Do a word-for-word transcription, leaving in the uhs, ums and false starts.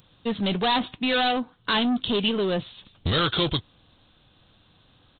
Midwest Bureau, I'm Katie Lewis. Maricopa